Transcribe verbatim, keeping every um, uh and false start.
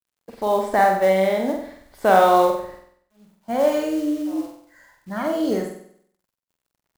full seven. So, hey, nice.